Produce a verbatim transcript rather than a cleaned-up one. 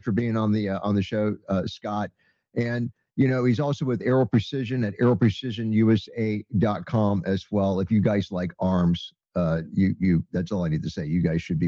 for being on the uh, on the show, uh, Scott. And you know, he's also with Aero Precision at aero precision u s a dot com as well. If you guys like arms, uh, you you that's all I need to say. You guys should be